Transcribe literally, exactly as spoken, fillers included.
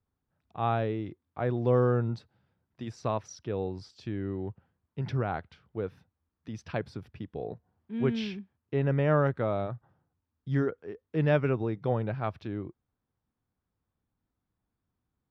I I learned these soft skills to interact with these types of people, mm. which in America, you're inevitably going to have to